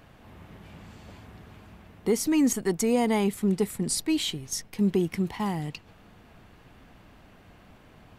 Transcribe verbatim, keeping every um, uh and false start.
This means that the D N A from different species can be compared.